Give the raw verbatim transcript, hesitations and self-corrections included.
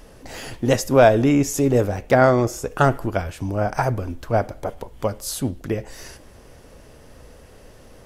Laisse-toi aller, c'est les vacances, encourage-moi, abonne-toi, papa, papa, s'il vous plaît.